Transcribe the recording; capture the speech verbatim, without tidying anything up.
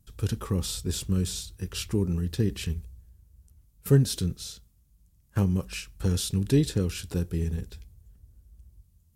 to put across this most extraordinary teaching. For instance, how much personal detail should there be in it?